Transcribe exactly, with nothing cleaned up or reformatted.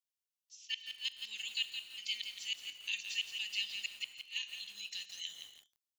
Zalandak borrokaren mantentzea artzain bat egon daitekeela irudikatzea.